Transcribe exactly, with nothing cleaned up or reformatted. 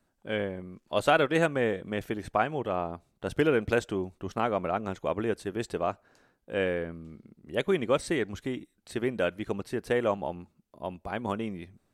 Øhm, og så er der jo det her med, med Felix Beijmo, der, der spiller den plads, du, du snakker om, at Anker han skulle appellere til, hvis det var. Øhm, jeg kunne egentlig godt se, at måske til vinter, at vi kommer til at tale om, om, om Beijmo han egentlig